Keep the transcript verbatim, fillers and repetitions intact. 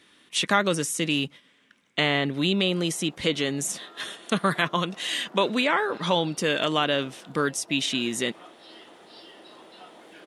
Chicago's a city, and we mainly see pigeons around, but we are home to a lot of bird species. And